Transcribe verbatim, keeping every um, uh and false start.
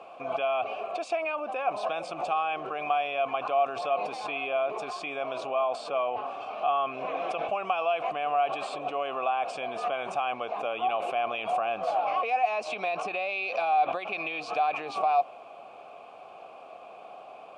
And uh, just hang out with them, spend some time, bring my uh, my daughters up to see uh, to see them as well. So um, it's a point in my life, man, where I just enjoy relaxing and spending time with uh, you know family and friends. I gotta ask you, man. Today, uh, breaking news: Dodgers file